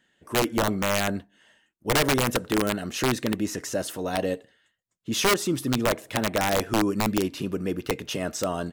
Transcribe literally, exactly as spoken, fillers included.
great young man. Whatever he ends up doing, I'm sure he's going to be successful at it. He sure seems to me like the kind of guy who an N B A team would maybe take a chance on.